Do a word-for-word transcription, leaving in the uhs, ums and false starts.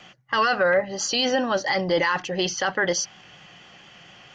However, his season was ended after he suffered a